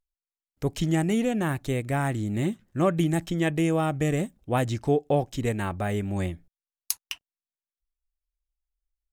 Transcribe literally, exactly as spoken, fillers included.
Tukinyanĩire nake ngari-inĩ, no ndinakinya ndĩ wa mbere, Wanjikũ okire namba ĩmwe.